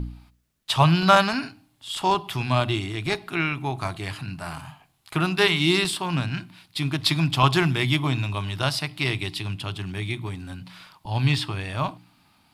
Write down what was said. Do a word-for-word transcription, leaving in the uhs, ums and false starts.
전나는 소 두 마리에게 끌고 가게 한다. 그런데 이 소는 지금, 지금 젖을 먹이고 있는 겁니다. 새끼에게 지금 젖을 먹이고 있는 어미소예요.